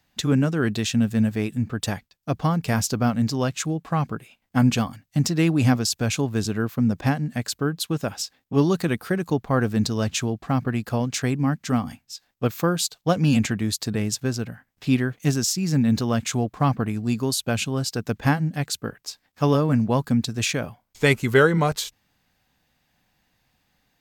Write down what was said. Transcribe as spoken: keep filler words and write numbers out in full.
to another edition of Innovate and Protect, a podcast about intellectual property. I'm John, and today we have a special visitor from the patent experts with us. We'll look at a critical part of intellectual property called trademark drawings. But first, let me introduce today's visitor. Peter is a seasoned intellectual property legal specialist at the Patent Experts. Hello and welcome to the show. Thank you very much.